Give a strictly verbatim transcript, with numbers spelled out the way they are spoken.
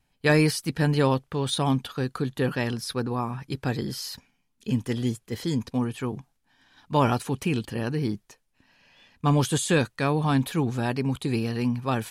Jag är stipendiat på Centre Culturel Suédois i Paris. Inte lite fint, må du tro. Bara att få tillträde hit. Man måste söka och ha en trovärdig motivering varför